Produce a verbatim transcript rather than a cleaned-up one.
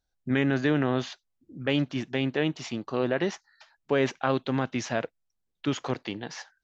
menos de unos veinte, veinte, veinticinco dólares, puedes automatizar tus cortinas.